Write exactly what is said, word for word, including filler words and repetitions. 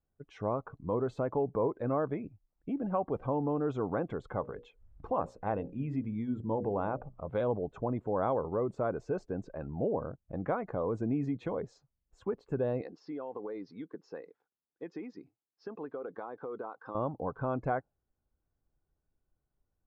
truck, motorcycle, boat, and R V. Even help with homeowners or renters coverage. Plus, add an easy-to-use mobile app, available twenty-four hour roadside assistance, and more, and Geico is an easy choice. Switch today and see all the ways you could save. It's easy. Simply go to geico dot com or contact